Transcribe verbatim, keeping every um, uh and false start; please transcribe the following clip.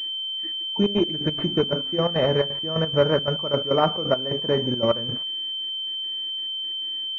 Qui il principio d'azione e reazione verrebbe ancora violato dal lettere di Lorentz.